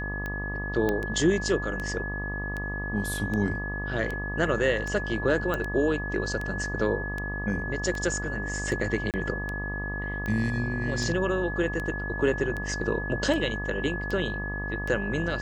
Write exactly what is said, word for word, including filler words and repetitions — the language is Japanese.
えっと、じゅういちおくあるんですよ。お、すごい。はい。なので、さっきごひゃくまんで多いっておっしゃったんですけど、はい。めちゃくちゃ少ないんです、世界的に見ると。えもう死ぬー、ほど遅れてて、遅れてるんですけど、もう海外に行ったらリンクトインって言ったらもうみんなが